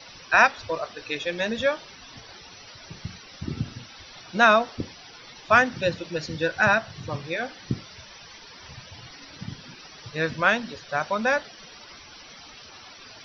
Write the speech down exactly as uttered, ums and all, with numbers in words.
Apps or Application Manager. Now find Facebook Messenger app from here. Here's mine, just tap on that.